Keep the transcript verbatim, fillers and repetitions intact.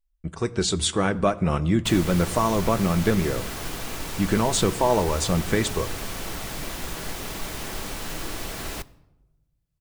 Click the subscribe button on YouTube and the follow button on Vimeo. You can also follow us on Facebook.